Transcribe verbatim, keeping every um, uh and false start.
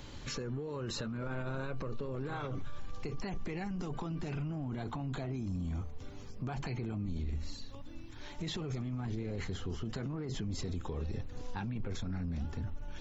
se bolsa, me va a dar por todos lados. Te está esperando con ternura, con cariño. Basta que lo mires. Eso es lo que a mí más llega de Jesús, su ternura y su misericordia, a mí personalmente, ¿no?